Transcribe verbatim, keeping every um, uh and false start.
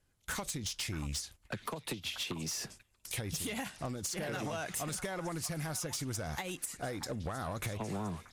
Cottage cheese. A cottage cheese. Katie. Yeah. On a scale, yeah, that of, works. On a scale of one to ten, how sexy was that? Eight. Eight. Oh, wow. Okay. Oh, wow.